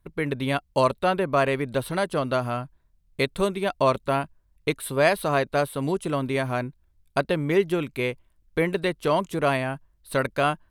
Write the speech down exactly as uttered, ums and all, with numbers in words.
ਪਿੰਡ ਦੀਆਂ ਔਰਤਾਂ ਦੇ ਬਾਰੇ ਵੀ ਦੱਸਣਾ ਚਾਹੁੰਦਾ ਹਾਂ, ਇੱਥੋਂ ਦੀਆਂ ਔਰਤਾਂ ਇੱਕ ਸਵੈ ਸਹਾਇਤਾ ਸਮੂਹ ਚਲਾਉਂਦੀਆਂ ਹਨ ਅਤੇ ਮਿਲ ਜੁਲ ਕੇ ਪਿੰਡ ਦੇ ਚੌਂਕ ਚੁਰਾਹਿਆਂ, ਸੜਕਾਂ